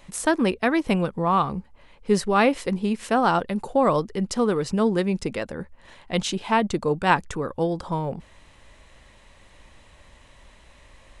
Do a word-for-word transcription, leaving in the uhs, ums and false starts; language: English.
Suddenly, everything went wrong. His wife and he fell out and quarreled until there was no living together, and she had to go back to her old home.